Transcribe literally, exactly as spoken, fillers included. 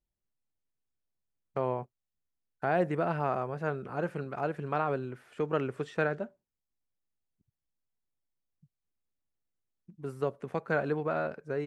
اه عادي بقى، ه- مثلا عارف الم- عارف الملعب اللي في شبرا اللي في وسط الشارع ده؟ بالظبط، بفكر اقلبه بقى زي